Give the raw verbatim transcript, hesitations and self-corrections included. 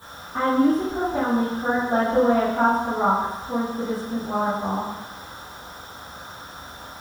As music profoundly, Kurt led the way across the rocks towards the distant waterfall.